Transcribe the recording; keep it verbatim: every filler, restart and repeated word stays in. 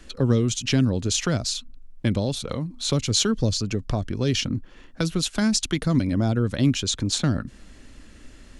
arose general distress, and also such a surplusage of population as was fast becoming a matter of anxious concern.